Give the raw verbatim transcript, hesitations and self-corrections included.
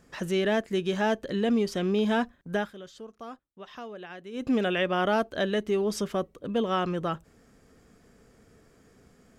تحذيرات لجهات لم يسميها داخل الشرطة، وحاول العديد من العبارات التي وصفت بالغامضة.